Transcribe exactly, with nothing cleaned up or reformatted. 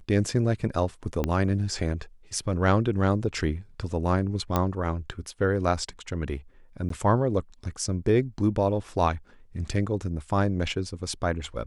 Dancing like an elf with the line in his hand, he spun round and round the tree till the line was wound round to its very last extremity, and the farmer looked like some big blue-bottle fly entangled in the fine meshes of a spider's web.